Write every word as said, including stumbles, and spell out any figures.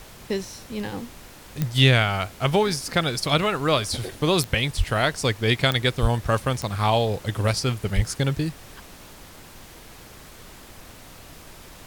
because, you know. Yeah, I've always kind of, so I didn't realize, for those banked tracks, like, they kind of get their own preference on how aggressive the bank's going to be.